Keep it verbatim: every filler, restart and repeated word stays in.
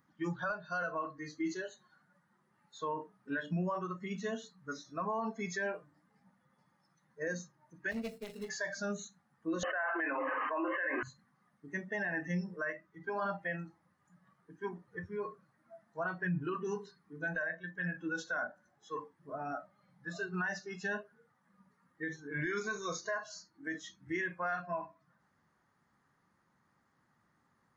you haven't heard about these features. So let's move on to the features. This number one feature is to pin specific sections to the start menu from the settings. You can pin anything, like if you want to pin, if you if you want to pin Bluetooth, you can directly pin it to the start. So uh, this is a nice feature. It reduces the steps which we require from